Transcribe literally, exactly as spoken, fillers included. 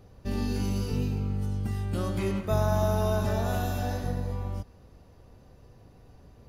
No goodbye.